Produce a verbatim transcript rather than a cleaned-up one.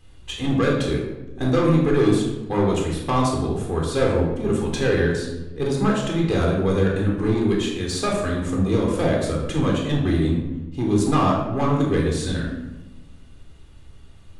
inbred to, and though he produced, or was responsible for several beautiful terriers, it is much to be doubted whether in a breed which is suffering from the ill effects of too much inbreeding, he was not one of the greatest sinners.